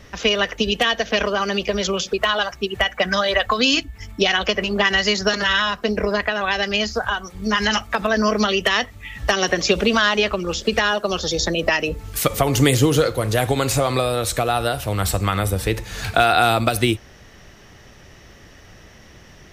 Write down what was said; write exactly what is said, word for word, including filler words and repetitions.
a fer l'activitat, a fer rodar una mica més l'hospital amb activitat que no era Covid, i ara el que tenim ganes és d'anar fent rodar cada vegada més, anant cap a la normalitat, tant l'atenció primària com l'hospital com el sociosanitari. Fa, fa uns mesos, quan ja començàvem la desescalada, fa unes setmanes de fet, eh, em vas dir